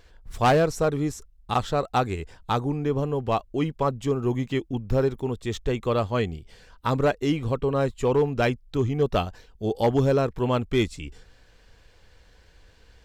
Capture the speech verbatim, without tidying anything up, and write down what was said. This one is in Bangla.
ফায়ার সার্ভিস আসার আগে আগুন নেভানো বা ওই পাঁচজন রোগীকে উদ্ধারের কোনো চেষ্টাই করা হয়নি। আমরা এই ঘটনায় চরম দায়িত্বহীনতা ও অবহেলার প্রমাণ পেয়েছি।